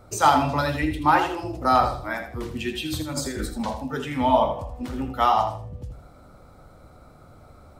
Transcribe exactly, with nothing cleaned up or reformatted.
Pensar num planejamento mais de longo prazo, né? Por objetivos financeiros, como a compra de um imóvel, a compra de um carro.